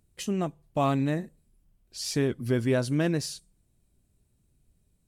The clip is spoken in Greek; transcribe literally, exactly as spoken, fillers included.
να πάνε σε βεβαιασμένες